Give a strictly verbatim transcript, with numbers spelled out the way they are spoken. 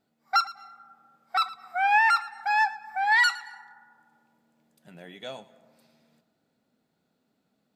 And there you go.